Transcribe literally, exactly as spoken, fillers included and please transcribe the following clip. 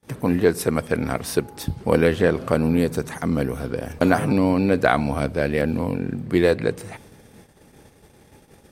تكون الجلسة مثلا نهار السبت والأجال القانونية تتحمل هذا. نحن ندعم هذا لأن البلاد لا تتحمل